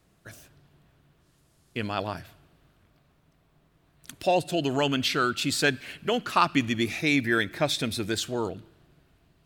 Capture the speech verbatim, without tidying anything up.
in my life. Paul told the Roman church, he said, don't copy the behavior and customs of this world.